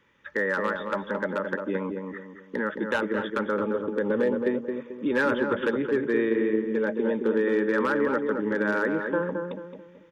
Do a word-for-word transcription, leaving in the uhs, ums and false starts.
que además estamos encantados aquí en, en el hospital, que nos están tratando estupendamente. Y nada, súper felices de, del nacimiento de, de Amalia, nuestra primera hija.